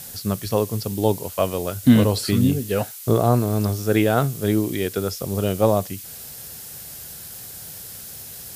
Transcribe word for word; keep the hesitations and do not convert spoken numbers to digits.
Som napísal dokonca blog o favele, mm, o Rossini. Áno, áno, z Ria. V Riu je teda samozrejme veľa tých